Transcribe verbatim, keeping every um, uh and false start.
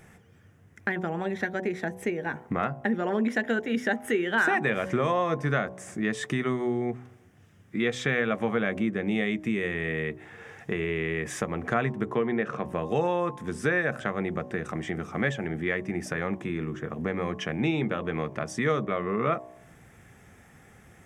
אני כבר לא מרגישה כזאת אישה צעירה. מה? אני כבר לא מרגישה כזאת אישה צעירה. בסדר, את לא, את יודעת, יש כאילו, יש לבוא ולהגיד, אני הייתי אה, אה, סמנכלית בכל מיני חברות וזה, עכשיו אני בת חמישים וחמש, אני מביאה איתי ניסיון כאילו של הרבה מאוד שנים, בהרבה מאוד תעשיות, בלה בלה בלה.